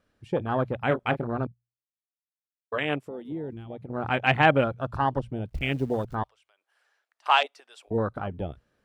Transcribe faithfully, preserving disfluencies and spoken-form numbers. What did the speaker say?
shit, now I can I, I can run a brand for a year. Now I can run. I, I have an accomplishment, a tangible accomplishment tied to this work I've done.